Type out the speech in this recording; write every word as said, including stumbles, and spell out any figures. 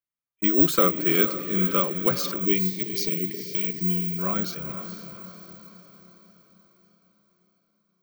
He also appeared in the West Wing episode Bad Moon Rising.